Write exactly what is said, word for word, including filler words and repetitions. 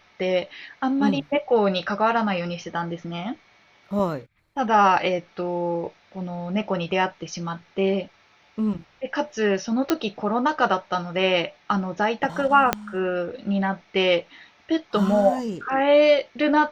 て、あんまりうん。猫に関わらないようにしてたんですね。はい。ただ、えっと、この猫に出会ってしまって、うん。で、かつ、その時コロナ禍だったので、あの、在宅ワーあクになって、ペットあ、もはい。飼えるなっ